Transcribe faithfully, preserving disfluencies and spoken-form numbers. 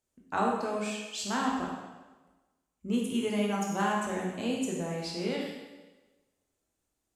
Auto's slapen. Niet iedereen had water en eten bij zich.